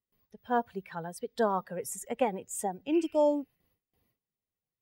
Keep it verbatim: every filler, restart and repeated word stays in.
the purpley colour. It's a bit darker. It's again, it's um, indigo